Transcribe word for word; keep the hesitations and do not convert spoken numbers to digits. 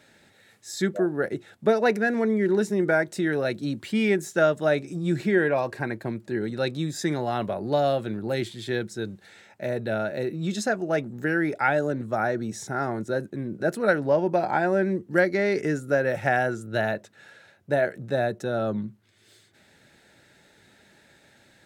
super, ra- but like then when you're listening back to your like E P and stuff, like you hear it all kind of come through. You like you sing a lot about love and relationships and and uh, you just have like very island vibey sounds. That and that's what I love about island reggae is that it has that that that um.